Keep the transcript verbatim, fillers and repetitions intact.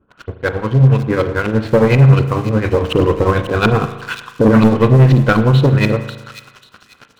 Lo que hacemos sin motivación está bien, no estamos haciendo absolutamente nada. Pero nosotros necesitamos tener